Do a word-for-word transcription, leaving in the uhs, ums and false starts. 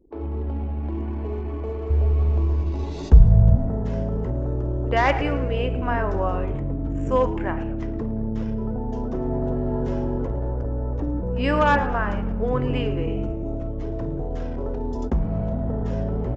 that you make my world so bright. You are my only way.